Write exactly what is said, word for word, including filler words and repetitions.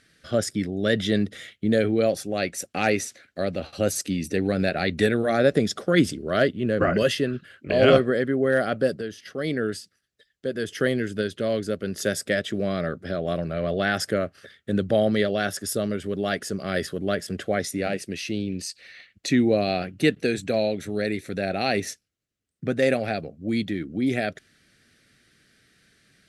Husky legend. You know who else likes ice are the Huskies. They run that Iditarod. That thing's crazy, right? You know, right. mushing yeah. all over everywhere. I bet those trainers, bet those trainers, those dogs up in Saskatchewan or hell, I don't know, Alaska, in the balmy Alaska summers would like some ice, would like some twice the ice machines to uh, get those dogs ready for that ice. But they don't have them. We do. We have